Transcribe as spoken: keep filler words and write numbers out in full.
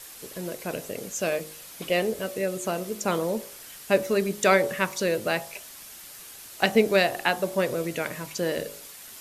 and that kind of thing. So again, at the other side of the tunnel, hopefully we don't have to, like, I think we're at the point where we don't have to